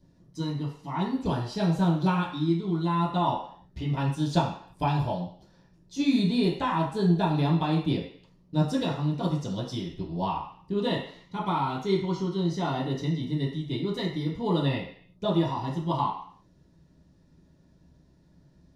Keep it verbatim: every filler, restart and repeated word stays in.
整个反转向上拉，一路拉到平盘之上翻红，剧烈大震荡两百点。那这个行情到底怎么解读啊？对不对？它把这一波修正下来的前几天的低点又再跌破了呢，到底好还是不好？